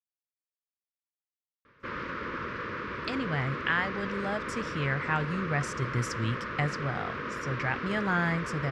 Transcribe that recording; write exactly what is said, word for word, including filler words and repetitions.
Anyway, I would love to hear how you rested this week as well. So drop me a line so that